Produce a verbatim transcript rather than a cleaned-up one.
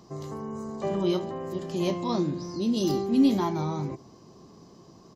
그리고 옆, 이렇게 예쁜 미니 미니 나는